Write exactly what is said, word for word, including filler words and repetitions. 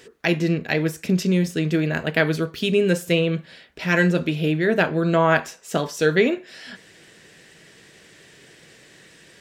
I didn't, I was continuously doing that. Like I was repeating the same patterns of behavior that were not self-serving.